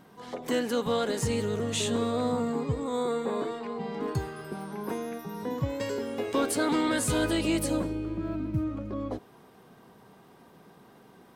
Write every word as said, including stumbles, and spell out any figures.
دل دوباره زیر و رو شد، با تموم سادگی تو